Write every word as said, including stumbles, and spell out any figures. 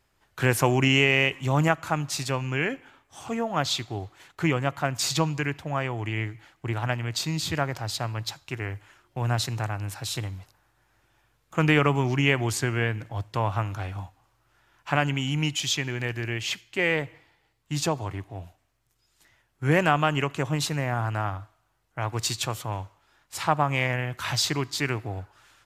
그래서 우리의 연약한 지점을 허용하시고 그 연약한 지점들을 통하여 우리, 우리가 하나님을 진실하게 다시 한번 찾기를 원하신다라는 사실입니다. 그런데 여러분, 우리의 모습은 어떠한가요? 하나님이 이미 주신 은혜들을 쉽게 잊어버리고 왜 나만 이렇게 헌신해야 하나 라고 지쳐서 사방을 가시로 찌르고